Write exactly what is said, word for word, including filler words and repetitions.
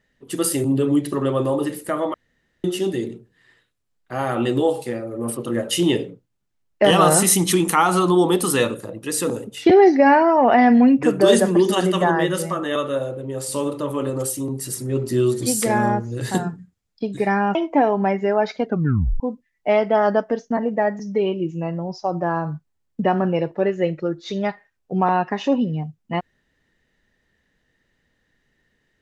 Tipo assim, não deu muito problema não, mas ele ficava mais no cantinho dele. A Lenor, que é a nossa outra gatinha, ela se Aham. sentiu em casa no momento zero, cara. Que Impressionante. legal! É muito Deu da, dois da minutos, ela já tava no meio das personalidade. panelas da, da minha sogra, tava olhando assim, disse assim, meu Deus do Que céu, graça. velho. Que graça. Então, mas eu acho que é tudo é da, da personalidade deles, né? Não só da, da maneira. Por exemplo, eu tinha uma cachorrinha, né?